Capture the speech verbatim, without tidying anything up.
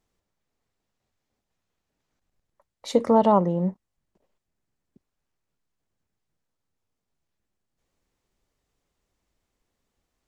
Şıkları alayım.